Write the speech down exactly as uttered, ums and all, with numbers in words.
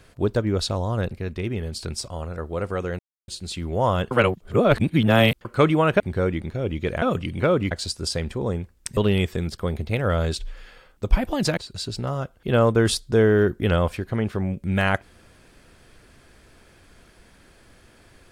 with W S L on it and get a Debian instance on it or whatever other instance you want. Or code you want to code, you can code, you get code, you can code, you can access the same tooling, building anything that's going containerized. The pipeline's actually, this is not, you know, there's there, you know, if you're coming from Mac,